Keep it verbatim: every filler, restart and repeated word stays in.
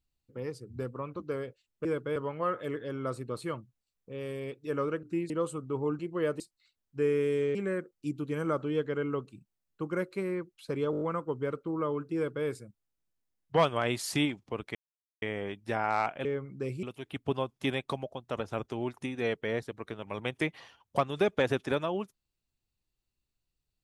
G P S. De pronto te, te, te pongo el, el, la situación. Eh, y el otro tiro sus dos equipos ya de healer y tú tienes la tuya que eres Loki. ¿Tú crees que sería bueno copiar tú la ulti de D P S? Bueno, ahí sí, porque eh, ya el, eh, de el otro equipo no tiene cómo contrarrestar tu ulti de D P S, porque normalmente cuando un D P S tira una ulti